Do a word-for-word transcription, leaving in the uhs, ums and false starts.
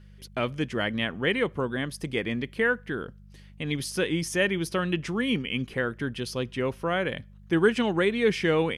of the Dragnet radio programs to get into character. And he was he said he was starting to dream in character just like Joe Friday. The original radio show